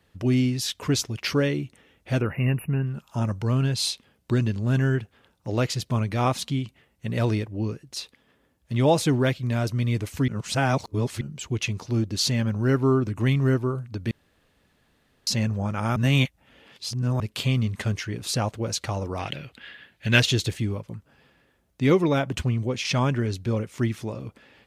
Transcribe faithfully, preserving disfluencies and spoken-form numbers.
Buies, Chris Latre, Heather Hansman, Anna Bronis, Brendan Leonard, Alexis Bonagovsky, and Elliott Woods. And you'll also recognize many of the free films, which include the Salmon River, the Green River, the Big San Juan Island, the canyon country of southwest Colorado. And that's just a few of them. The overlap between what Chandra has built at Free Flow